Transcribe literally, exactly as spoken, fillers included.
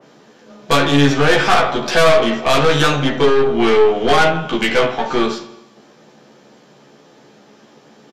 But it is very hard to tell if other young people will want to become hawkers.